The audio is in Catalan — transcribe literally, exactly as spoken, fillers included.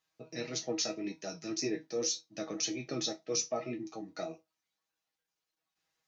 és responsabilitat dels directors d'aconseguir que els actors parlin com cal.